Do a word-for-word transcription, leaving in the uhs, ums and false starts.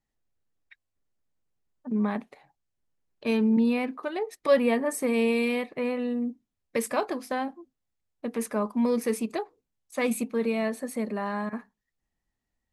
Martes. El miércoles podrías hacer el pescado. ¿Te gusta el pescado como dulcecito? O sea, ahí sí podrías hacer la,